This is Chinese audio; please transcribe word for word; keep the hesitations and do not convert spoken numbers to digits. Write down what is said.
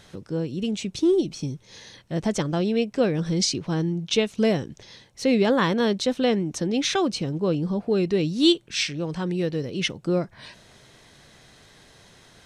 首歌一定去拼一拼。呃，他讲到因为个人很喜欢 Jeff Lynne， 所以原来呢 Jeff Lynne 曾经授权过银河护卫队一使用他们乐队的一首歌。